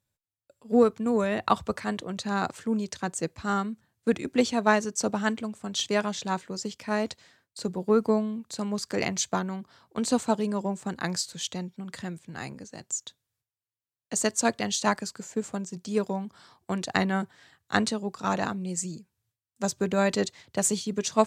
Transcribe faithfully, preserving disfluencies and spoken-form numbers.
Rohypnol, auch bekannt unter Flunitrazepam, wird üblicherweise zur Behandlung von schwerer Schlaflosigkeit, zur Beruhigung, zur Muskelentspannung und zur Verringerung von Angstzuständen und Krämpfen eingesetzt. Es erzeugt ein starkes Gefühl von Sedierung und eine anterograde Amnesie, was bedeutet, dass sich die Betroffenen